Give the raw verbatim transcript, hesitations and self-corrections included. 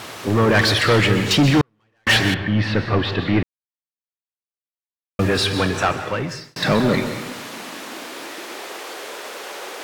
Remote Access Trojan, TeamViewer might actually be supposed to be this when it's out of place? Totally.